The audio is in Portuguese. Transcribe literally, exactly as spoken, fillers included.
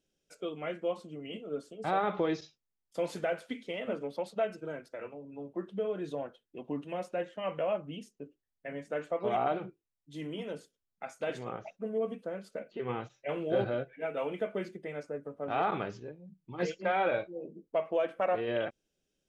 As que eu mais gosto de Minas, assim, são, Ah, pois. são cidades pequenas, não são cidades grandes, cara. Eu não, não curto Belo Horizonte. Eu curto uma cidade que chama Bela Vista. É a minha cidade favorita Claro. de Minas. A Que cidade tem massa. quatro mil habitantes, cara. Que massa. É um ovo, tá Aham. ligado? A única coisa que tem na cidade pra fazer. Ah, mas é. Mas, Tem cara, pra pular de parapente. é.